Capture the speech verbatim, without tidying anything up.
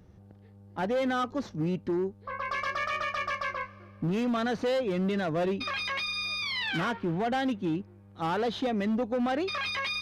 అదే నాకు స్వీటు. నీ మనసే ఎండిన వరి, నాకివ్వడానికి ఆలస్యం ఎందుకు మరి?